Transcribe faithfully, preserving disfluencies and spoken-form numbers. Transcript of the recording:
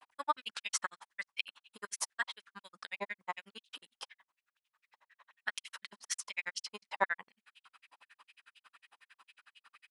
Don't make yourself thirsty. He was flushed with mold on her downy cheek. At the foot of the stairs, he turned.